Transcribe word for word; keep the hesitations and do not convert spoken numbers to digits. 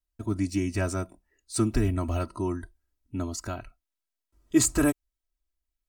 کو دیجیے اجازت. سنتے رہنا بھارت گولڈ. نمسکار. اس طرح